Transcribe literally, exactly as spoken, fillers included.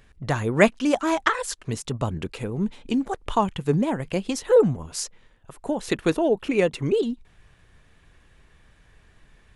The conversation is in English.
Directly I asked Mister Bundercombe in what part of America his home was. Of course it was all clear to me.